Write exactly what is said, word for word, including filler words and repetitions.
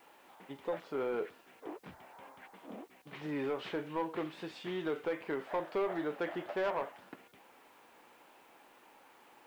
il tente euh, des enchaînements comme ceci, il attaque fantôme, il attaque éclair.